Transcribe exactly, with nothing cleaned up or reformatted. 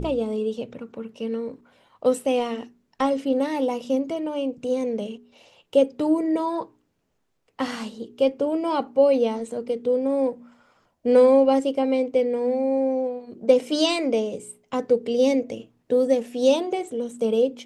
callada y dije, pero ¿por qué no? O sea, al final la gente no entiende que tú no, ay, que tú no apoyas o que tú no, no, básicamente no defiendes a tu cliente. Tú defiendes los derechos